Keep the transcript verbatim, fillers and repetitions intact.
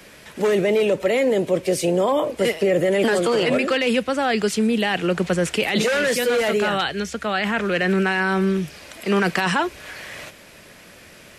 vuelven y lo prenden, porque si no, pues pierden el no, control. En mi colegio pasaba algo similar, lo que pasa es que al Yo inicio no nos, tocaba, nos tocaba dejarlo, era en una, en una caja,